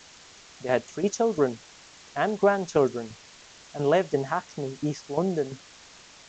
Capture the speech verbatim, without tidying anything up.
They had three children and grandchildren and lived in Hackney, East London.